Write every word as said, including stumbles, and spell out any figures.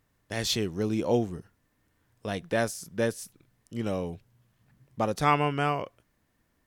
that shit really over. Like, that's, that's, you know, by the time I'm out,